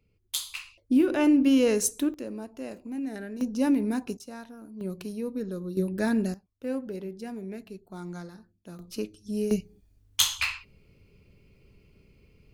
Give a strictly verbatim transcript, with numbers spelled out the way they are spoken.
U N B S tute matek me neno ni jami ma kicato nyo kiyubo i lobo Uganda pe obedo jami me kikwangala dok cik ye.